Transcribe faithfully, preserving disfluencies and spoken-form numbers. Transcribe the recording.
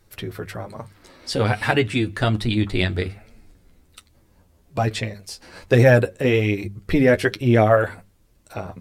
to for trauma. So how did you come to U T M B? By chance. They had a pediatric E R um,